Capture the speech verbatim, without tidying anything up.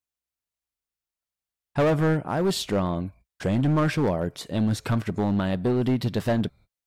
However, I was strong, trained in martial arts, and was comfortable in my ability to defend